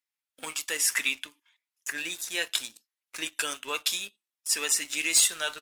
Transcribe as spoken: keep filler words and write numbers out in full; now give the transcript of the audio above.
onde está escrito clique aqui. Clicando aqui, você vai ser direcionado